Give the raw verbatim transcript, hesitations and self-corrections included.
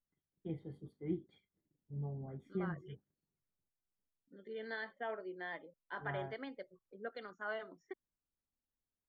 Eso es un ceviche. No hay ciencia. Vale, no tiene nada extraordinario. Nada. Aparentemente, pues, es lo que no sabemos.